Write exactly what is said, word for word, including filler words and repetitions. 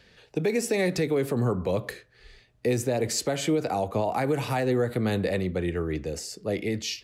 The biggest thing I take away from her book is that, especially with alcohol, I would highly recommend anybody to read this. Like, it's